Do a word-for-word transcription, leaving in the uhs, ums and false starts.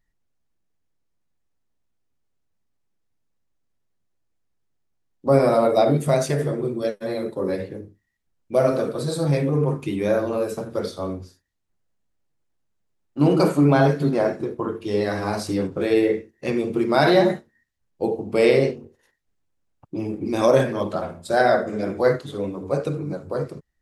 Bueno, la verdad mi infancia fue muy buena en el colegio. Bueno, te puse esos ejemplos porque yo era una de esas personas. Nunca fui mal estudiante porque, ajá, siempre en mi primaria ocupé mm, mejores notas. O sea, primer puesto, segundo puesto, primer puesto.